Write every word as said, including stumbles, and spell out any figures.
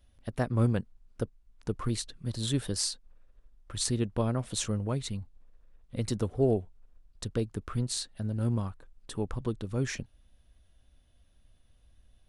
At that moment, the, the priest Mentezufis, preceded by an officer in waiting, entered the hall to beg the prince and the nomarch to a public devotion.